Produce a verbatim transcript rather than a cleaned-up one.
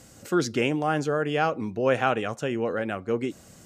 First game lines are already out, and boy, howdy, I'll tell you what right now, go get